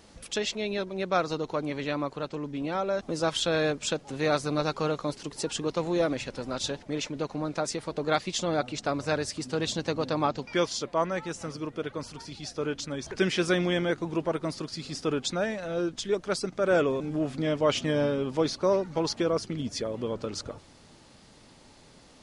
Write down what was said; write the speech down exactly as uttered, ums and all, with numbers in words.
Wcześniej nie, nie bardzo dokładnie wiedziałem akurat o Lubinie, ale my zawsze przed wyjazdem na taką rekonstrukcję przygotowujemy się, to znaczy mieliśmy dokumentację fotograficzną, jakiś tam zarys historyczny tego tematu. Piotr Szczepanek, jestem z grupy rekonstrukcji historycznej. Tym się zajmujemy jako grupa rekonstrukcji historycznej, czyli okresem P R L u, głównie właśnie wojsko polskie oraz milicja obywatelska.